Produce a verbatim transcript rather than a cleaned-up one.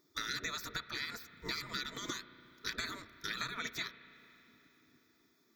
ആ ദിവസത്തെ പ്ലാൻസ് ഞാൻ മറന്നു അദ്ദേഹം അലറി വിളിക്കാം.